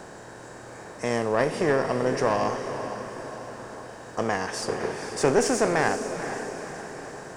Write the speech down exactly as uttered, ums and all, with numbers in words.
And right here, I'm going to draw a mass. So this is a map.